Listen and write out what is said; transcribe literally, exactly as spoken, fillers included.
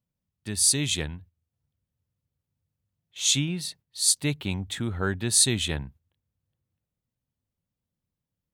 decision. She's sticking to her decision.